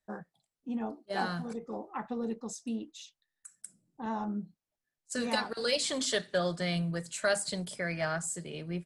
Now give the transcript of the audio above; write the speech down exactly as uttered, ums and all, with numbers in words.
Or, you know, yeah. our political, our political speech. Um, so we've yeah. got relationship building with trust and curiosity. We've